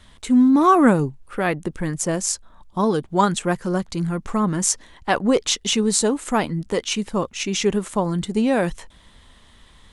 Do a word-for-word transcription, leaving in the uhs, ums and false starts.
"Tomorrow!" cried the princess, all at once recollecting her promise, at which she was so frightened that she thought she should have fallen to the earth.